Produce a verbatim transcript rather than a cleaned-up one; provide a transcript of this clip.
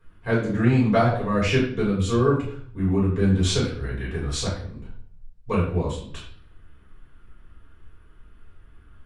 Had the green back of our ship been observed, we would have been disintegrated in a second. But it wasn't.